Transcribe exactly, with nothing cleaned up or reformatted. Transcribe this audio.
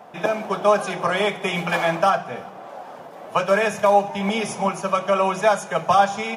Dăm cu toții proiecte implementate. Vă doresc ca optimismul să vă călăuzească pașii